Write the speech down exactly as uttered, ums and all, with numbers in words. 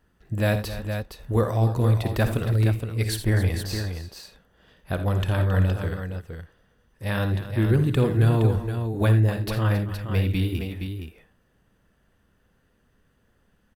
that that we're all going to definitely experience at one time or another. And we really don't know when that time may be.